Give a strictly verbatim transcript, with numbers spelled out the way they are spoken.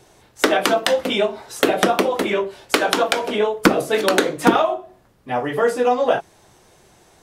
Step, shuffle, heel, step, shuffle, heel, step, shuffle, heel, toe, single ring, toe. Now reverse it on the left.